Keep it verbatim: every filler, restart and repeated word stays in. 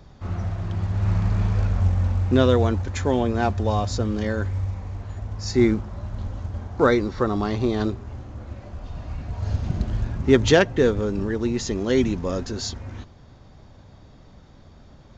Another one patrolling that blossom there. See, right in front of my hand. The objective in releasing ladybugs is